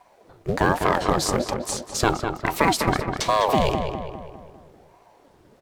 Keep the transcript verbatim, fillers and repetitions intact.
Go for a whole sentence. So, first one, T V.